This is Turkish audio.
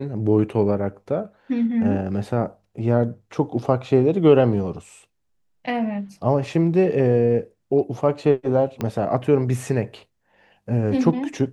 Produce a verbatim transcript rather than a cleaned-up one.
boyut olarak da. Hı Ee, hı. Mesela yer çok ufak şeyleri göremiyoruz. Evet. Ama şimdi e, o ufak şeyler mesela atıyorum bir sinek. Ee, Hı çok hı. küçük